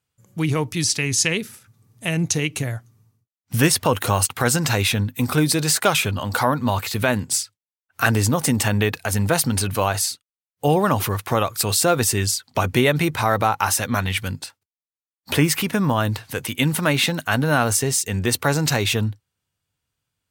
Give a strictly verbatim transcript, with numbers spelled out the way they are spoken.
We hope you stay safe and take care. This podcast presentation includes a discussion on current market events and is not intended as investment advice or an offer of products or services by B N P Paribas Asset Management. Please keep in mind that the information and analysis in this presentation